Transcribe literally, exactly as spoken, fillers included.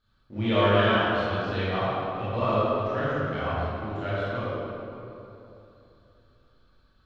"We are now," said Zehop, "above the treasure house of which I spoke."